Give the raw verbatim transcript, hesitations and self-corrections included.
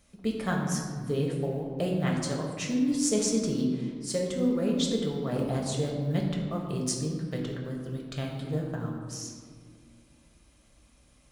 It becomes, therefore, a matter of true necessity so to arrange the doorway as to admit of its being fitted with rectangular valves.